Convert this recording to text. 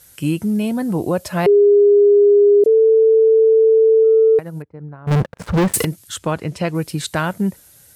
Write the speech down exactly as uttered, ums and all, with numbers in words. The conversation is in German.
Gegennehmen, beurteilen. Mit dem Namen Swiss Sport Integrity starten.